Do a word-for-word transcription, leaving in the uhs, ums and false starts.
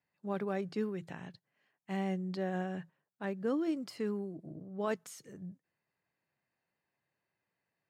What do I do with that? And uh, I go into what